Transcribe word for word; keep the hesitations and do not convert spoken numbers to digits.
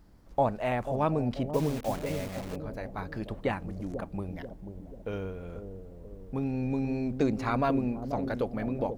อ่อนแอเพราะว่ามึงคิดว่ามึงอ่อนแอไงมึงเข้าใจปะคือทุกอย่างมันอยู่กับมึงอ่ะเออมึงมึงตื่นเช้ามามึงส่องกระจกไหมมึงบอก